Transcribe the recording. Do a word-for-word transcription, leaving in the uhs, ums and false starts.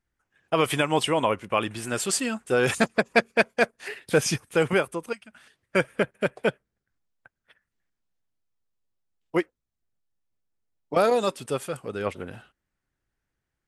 Ah bah finalement, tu vois, on aurait pu parler business aussi, hein. T'as Parce que t'as ouvert ton truc. Oui. Ouais, ouais, non, tout à fait. Ouais, d'ailleurs, je l'ai.